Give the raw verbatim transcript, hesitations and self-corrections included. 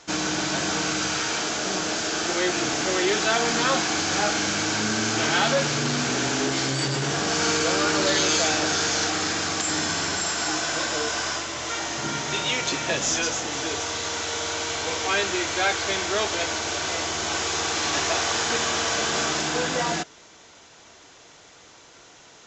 Can we, can we use that one now? Yeah. You have it? Don't run away with that. Uh-oh. Did you just? Yes, you did. We'll find the exact same drill bit.